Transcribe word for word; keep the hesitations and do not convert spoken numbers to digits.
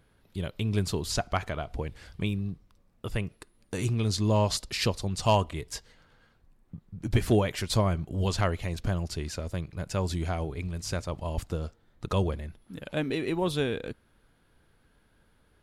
you know, England sort of sat back at that point. I mean, I think England's last shot on target before extra time was Harry Kane's penalty. So I think that tells you how England set up after the goal went in. Yeah, um, it, it was a